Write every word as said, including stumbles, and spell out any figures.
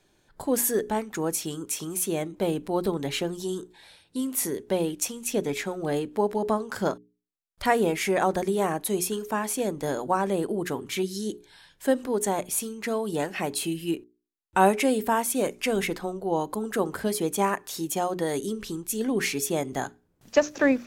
酷似班卓琴琴弦被拨动的声音，因此被亲切地称为波波邦克。它也是澳大利亚最新发现的蛙类物种之一，分布在新州沿海区域。而这一发现正是通过公众科学家提交的音频记录实现的。Just through